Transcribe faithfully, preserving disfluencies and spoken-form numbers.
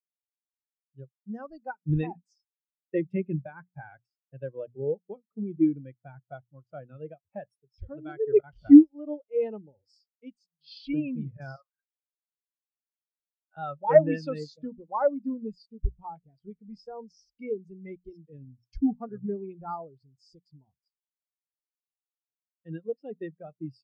Yep. Now they've got I mean, pets. They, they've taken backpacks and they were like, well, what can we do to make backpacks more exciting? Now they got pets that sit in the back of your backpack. Cute little animals. It's genius. So uh, Why are we so stupid? Why are we doing this stupid podcast? We could be selling skins and making two hundred million dollars in six months. And it looks like they've got these